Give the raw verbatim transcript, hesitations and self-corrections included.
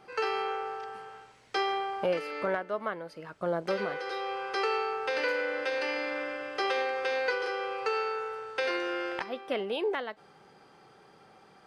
Eso, con las dos manos, hija, con las dos manos. Ay, qué linda la...